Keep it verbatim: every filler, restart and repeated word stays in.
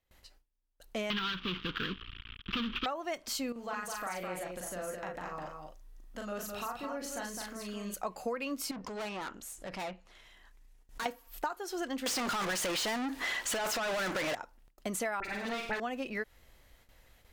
in our Facebook group. Relevant to last Friday's episode about the most popular sunscreens according to Glams, okay? I thought this was an interesting conversation, so that's why I want to bring it up. And Sarah, I want to get your